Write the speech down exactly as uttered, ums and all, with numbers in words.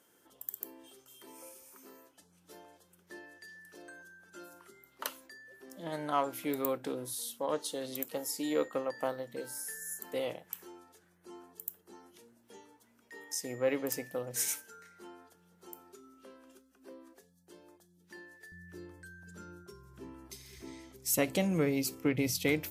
And now if you go to swatches, you can see your color palette is there. See, very basic colors. Second way is pretty straightforward.